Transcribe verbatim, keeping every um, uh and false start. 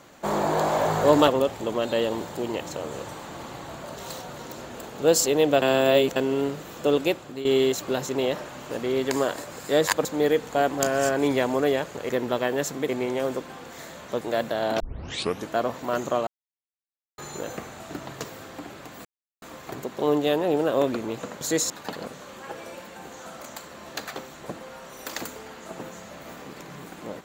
Oh Marlot belum ada yang punya soalnya. Terus ini bagaikan toolkit di sebelah sini ya. Jadi cuma ya seperti mirip sama Ninja Mono ya. Bagian belakangnya sempit ininya untuk nggak ada ditaruh mantrol. Nah, untuk pengunciannya gimana? Oh gini persis.